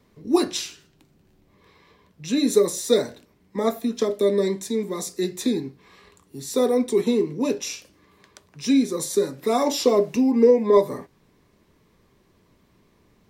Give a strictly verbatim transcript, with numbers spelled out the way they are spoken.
which Jesus said, Matthew chapter nineteen, verse eighteen, he said unto him, which Jesus said, thou shalt do no murder.